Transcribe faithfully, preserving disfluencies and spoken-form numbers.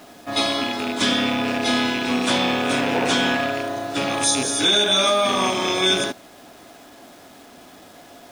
I'm so fed up with